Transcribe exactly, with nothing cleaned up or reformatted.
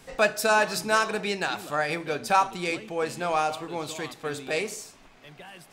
but uh, just not going to be enough. All right, here we go. Top the eighth, boys. No outs. We're going straight to first base.